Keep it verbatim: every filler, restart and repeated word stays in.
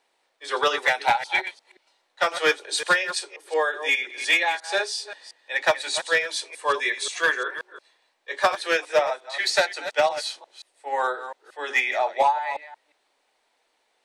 These are really fantastic. Comes with springs for the Z-axis, and it comes with springs for the extruder. It comes with uh, two sets of belts for for the uh, Y